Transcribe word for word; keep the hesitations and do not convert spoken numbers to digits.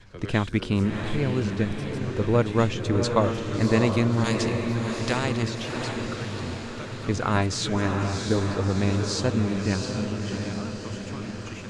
The Count became pale as death. The blood rushed to his heart, and then again rising, dyed his cheeks were crimson. His eyes swam like those of a man suddenly dazzled.